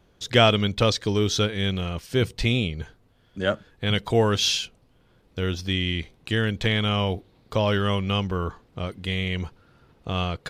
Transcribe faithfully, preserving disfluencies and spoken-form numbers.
got him in Tuscaloosa in uh, fifteen. Yep. And, of course, there's the Garantano call your own number uh, game uh,